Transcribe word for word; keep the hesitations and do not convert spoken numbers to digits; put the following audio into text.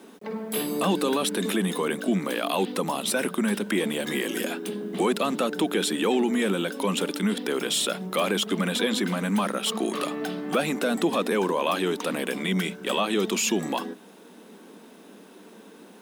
Auta lastenklinikoiden kummeja auttamaan särkyneitä pieniä mieliä. Voit antaa tukesi joulumielelle konsertin yhteydessä kahdeskymmenesensimmäinen marraskuuta. Vähintään tuhat euroa lahjoittaneiden nimi ja lahjoitussumma